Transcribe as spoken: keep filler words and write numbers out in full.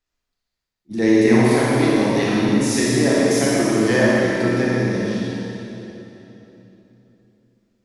Il a été enfermé dans des ruines scellées avec cinq objets appelés totems d'énergie.